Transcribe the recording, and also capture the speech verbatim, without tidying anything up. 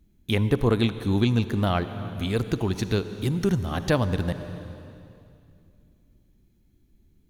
എന്റെ പുറകിൽ ക്യൂവിൽ നിൽക്കുന്ന ആൾ വിയർത്ത് കുളിച്ചിട്ട് എന്തൊരു നാറ്റാ വന്നിരുന്നേ.